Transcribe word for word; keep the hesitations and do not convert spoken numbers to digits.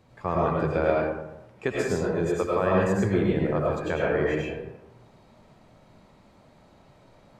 commented that Kitson is the finest comedian of his generation.